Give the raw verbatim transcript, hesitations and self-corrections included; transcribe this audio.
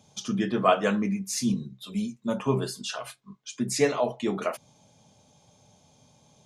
studierte, war dann Medizin sowie Naturwissenschaften, speziell auch Geographie.